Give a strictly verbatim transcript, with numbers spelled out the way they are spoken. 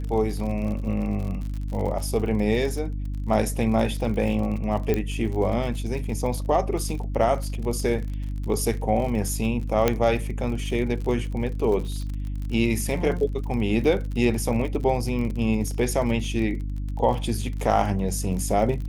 depois um, um, a sobremesa, mas tem mais também um, um aperitivo antes. Enfim, são uns quatro ou cinco pratos que você, você come assim e tal, e vai ficando cheio depois de comer todos. E sempre é pouca comida, e eles são muito bons em, em especialmente cortes de carne, assim, sabe?